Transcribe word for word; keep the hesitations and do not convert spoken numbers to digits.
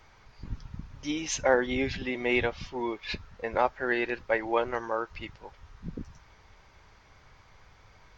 These are usually made of wood and operated by one or more people.